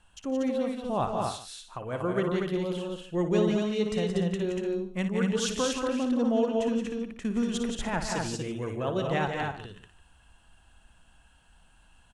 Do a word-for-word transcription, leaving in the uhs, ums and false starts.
Stories of plots, however ridiculous, were willingly attended to, and were dispersed among the multitude to whose capacity they were well adapted.